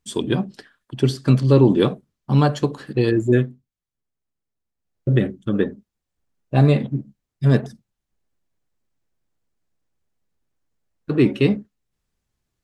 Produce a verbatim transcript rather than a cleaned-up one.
oluyor. Bu tür sıkıntılar oluyor. Ama çok e, ze- tabii tabii. Yani evet, tabii ki.